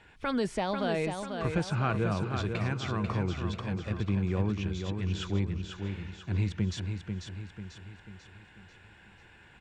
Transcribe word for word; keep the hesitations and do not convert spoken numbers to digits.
From the Salvos. Professor Hardell is a cancer oncologist and epidemiologist in Sweden, and he's been